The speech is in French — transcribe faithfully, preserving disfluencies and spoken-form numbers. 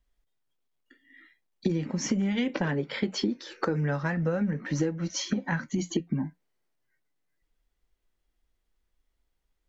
Il est considéré par les critiques comme leur album le plus abouti artistiquement.